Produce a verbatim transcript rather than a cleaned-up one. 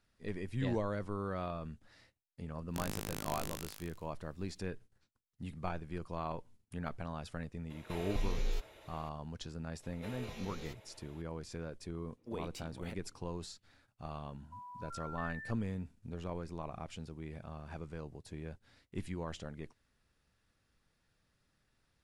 If if you yeah. are ever, um, you know, of the mindset that, oh, I love this vehicle after I've leased it, you can buy the vehicle out. You're not penalized for anything that you go over, um, which is a nice thing. And then more gates, too. We always say that, too. A lot of times when it gets close, um, that's our line. Come in. There's always a lot of options that we uh, have available to you if you are starting to get